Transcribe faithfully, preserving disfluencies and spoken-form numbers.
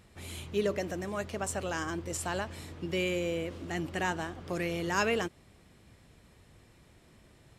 Y lo que entendemos es que va a ser la antesala de la entrada por el AVE. La